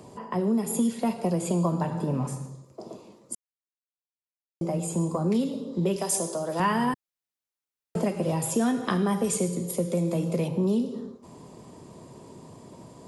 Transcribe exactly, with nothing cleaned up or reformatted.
Algunas cifras que recién compartimos. setenta y cinco mil becas otorgadas. Nuestra creación a más de setenta y tres mil